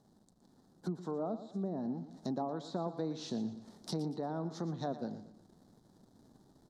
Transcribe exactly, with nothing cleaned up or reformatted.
who for us men and our salvation came down from heaven,